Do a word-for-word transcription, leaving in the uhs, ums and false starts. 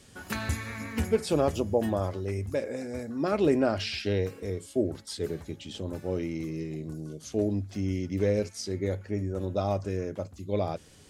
Il personaggio Bob Marley, beh, Marley nasce eh, forse perché ci sono poi mh, fonti diverse che accreditano date particolari.